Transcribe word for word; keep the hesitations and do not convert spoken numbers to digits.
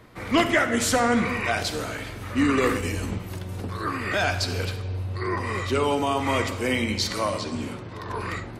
Look at me, son! That's right. You look at him. That's it. Show him how much pain he's causing you.